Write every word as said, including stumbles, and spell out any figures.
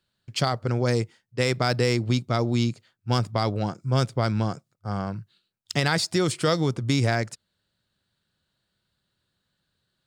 chopping away day by day, week by week, month by one, month by month. Um, and I still struggle with the B HAG.